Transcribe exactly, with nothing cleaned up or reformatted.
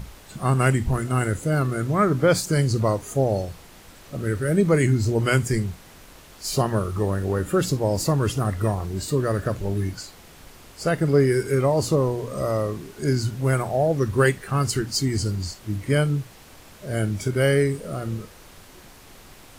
on ninety point nine F M. And one of the best things about fall, I mean, if anybody who's lamenting summer going away, first of all, summer's not gone. We still got a couple of weeks. Secondly, it also uh, is when all the great concert seasons begin. And today I'm